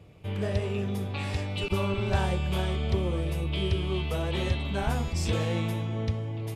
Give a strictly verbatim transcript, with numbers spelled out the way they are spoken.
Blame you don't like my point of view, but it's not same.